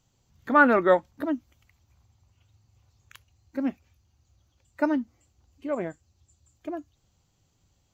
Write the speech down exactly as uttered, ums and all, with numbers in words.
Come on, little girl. Come on. Come here. Come on. Get over here. Come on.